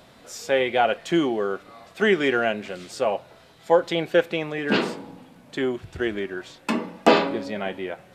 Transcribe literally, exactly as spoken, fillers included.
say got a two or three liter engine. So fourteen, fifteen liters to three liters gives you an idea.